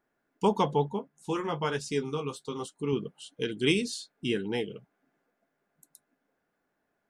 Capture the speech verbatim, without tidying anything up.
Poco a poco fueron apareciendo los tonos crudos, el gris y el negro.